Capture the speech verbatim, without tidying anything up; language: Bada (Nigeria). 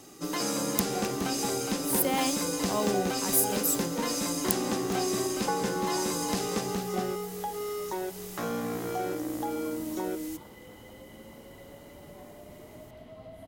Se ou asiensu.